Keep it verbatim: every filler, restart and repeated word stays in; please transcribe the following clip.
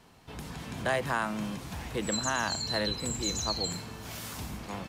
ได้ทางเพจ Yamaha Thailand Racing Team ครับผม